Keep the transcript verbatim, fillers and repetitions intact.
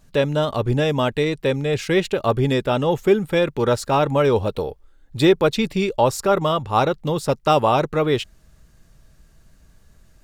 તેમના અભિનય માટે તેમને શ્રેષ્ઠ અભિનેતાનો ફિલ્મફેર પુરસ્કાર મળ્યો હતો, જે પછીથી ઓસ્કારમાં ભારતનો સત્તાવાર પ્રવેશ